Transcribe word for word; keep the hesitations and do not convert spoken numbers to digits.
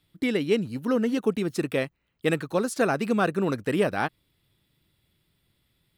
ரொட்டில ஏன் இவ்ளோ நெய்ய கொட்டி வச்சிருக்க? எனக்கு கொலஸ்ட்ரால் அதிகமா இருக்குன்னு உனக்கு தெரியாதா?